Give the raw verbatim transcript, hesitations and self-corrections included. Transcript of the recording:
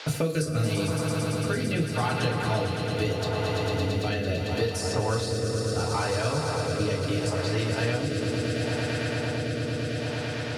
Focus on a pretty new project called Bit, by that bitsource dot i o, B I T S O R C dot i o.